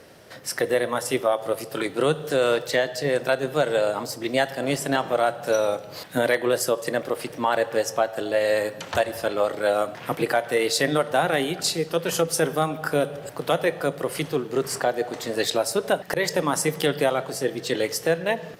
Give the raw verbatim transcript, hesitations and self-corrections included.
Scădere masivă a profitului brut, ceea ce, într-adevăr, am subliniat că nu este neapărat în regulă să obținem profit mare pe spatele tarifelor aplicate ieșenilor, dar aici totuși observăm că, cu toate că profitul brut scade cu cincizeci la sută, crește masiv cheltuiala cu serviciile externe